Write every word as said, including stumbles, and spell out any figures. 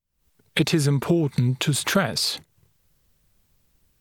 It is important to stress